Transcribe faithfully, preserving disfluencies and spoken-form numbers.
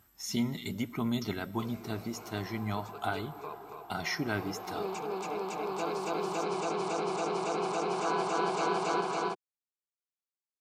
Sean est diplômé de la Bonita Vista Junior High à Chula Vista.